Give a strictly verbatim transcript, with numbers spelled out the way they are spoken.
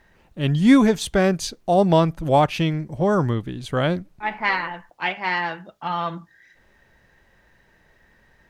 And you have spent all month watching horror movies, right? I have. I have. Um,